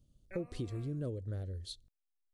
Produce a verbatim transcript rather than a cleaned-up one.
Oh, Peter, you know it matters.